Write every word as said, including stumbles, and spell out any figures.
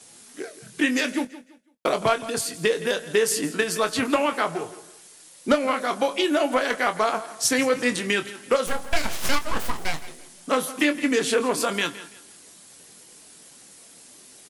Primeiro que o trabalho desse, de, de, desse legislativo não acabou. Não acabou e não vai acabar sem o atendimento. Nós vamos mexer no orçamento. Nós temos que mexer no orçamento.